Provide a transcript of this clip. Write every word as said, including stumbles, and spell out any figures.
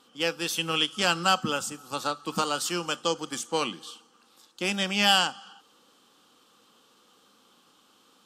για τη συνολική ανάπλαση του θαλασσίου μετώπου της πόλης. Και είναι μια